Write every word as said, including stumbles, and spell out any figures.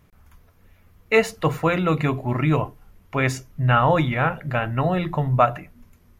Esto fue lo que ocurrió, pues Naoya ganó el combate.